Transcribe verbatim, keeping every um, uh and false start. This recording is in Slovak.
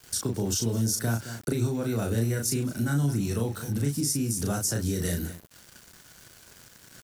Biskupov Slovenska prihovorila veriacim na nový rok dvetisícdvadsaťjeden.